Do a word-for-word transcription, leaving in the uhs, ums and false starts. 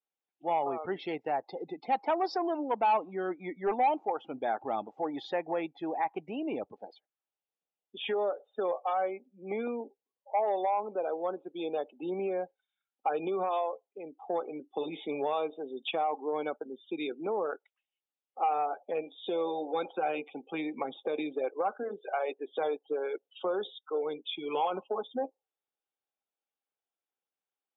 Well, we um, appreciate that. T- t- tell us a little about your, your, your law enforcement background before you segued to academia, Professor. Sure. So I knew all along that I wanted to be in academia. I knew how important policing was as a child growing up in the city of Newark. Uh, and so once I completed my studies at Rutgers, I decided to first go into law enforcement.